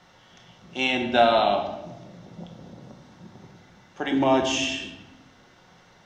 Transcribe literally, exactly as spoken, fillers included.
And uh, pretty much